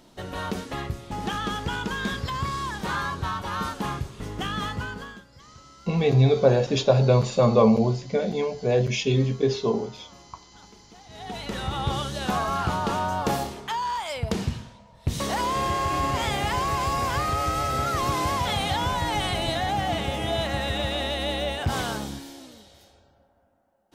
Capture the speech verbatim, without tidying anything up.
Um menino parece estar dançando a música em um prédio cheio de pessoas.